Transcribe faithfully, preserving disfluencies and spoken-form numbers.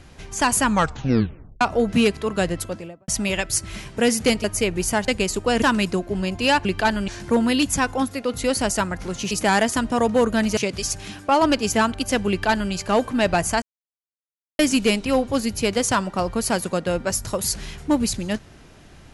სასამართლო ობიექტურ გადაწყვეტილებას მიიღებს. პრეზიდენტაციების საშტეკ ეს უკვე სამი დოკუმენტია კანონი, რომელიც საკონსტიტუციო სასამართლოში და არასამთავრობო ორგანიზაციებში შედის. პარლამენტის დამტკიცებული კანონის გაუქმებას პრეზიდენტი ოპოზიცია და სამოქალაქო საზოგადოებას თხოვს. მოვისმინოთ